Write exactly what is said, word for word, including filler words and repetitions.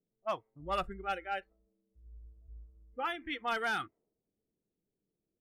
Oh, and while I think about it, guys, try and beat my round.